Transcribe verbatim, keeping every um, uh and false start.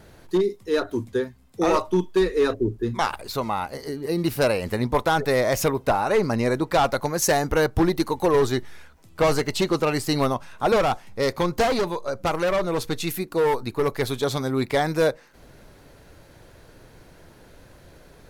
e a tutte o allora, a tutte e a tutti, ma insomma è, è indifferente, l'importante è salutare in maniera educata come sempre, politicocolosi, cose che ci contraddistinguono. Allora eh, con te io parlerò nello specifico di quello che è successo nel weekend